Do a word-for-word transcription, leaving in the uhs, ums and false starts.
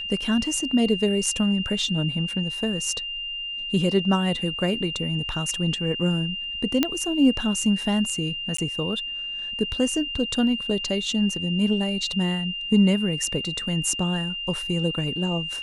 The Countess had made a very strong impression on him from the first. He had admired her greatly during the past winter at Rome, but then it was only a passing fancy, as he thought, the pleasant platonic flirtations of a middle-aged man who never expected to inspire or feel a great love.